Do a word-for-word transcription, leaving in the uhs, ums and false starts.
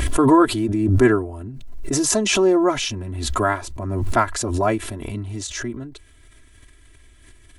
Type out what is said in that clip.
For Gorky, the bitter one, is essentially a Russian in his grasp on the facts of life and in his treatment.